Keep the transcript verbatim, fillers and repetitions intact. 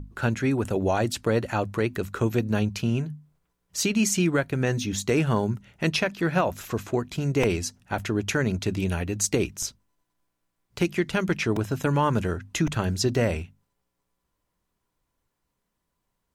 country with a widespread outbreak of COVID nineteen? C D C recommends you stay home and check your health for fourteen days after returning to the United States. Take your temperature with a thermometer two times a day.